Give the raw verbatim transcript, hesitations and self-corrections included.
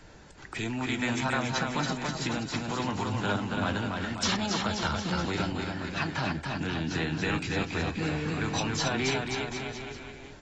괴물이 된 사람이 첫 번째 특징은 뒷걸음을 모른다는 말은 찬인 것 같다. 뭐 이런 한탄을 이제 내놓게 되었고요. 그리고 검찰이